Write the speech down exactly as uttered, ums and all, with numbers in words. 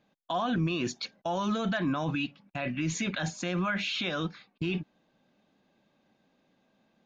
All missed, although the Novik had received a severe shell hit.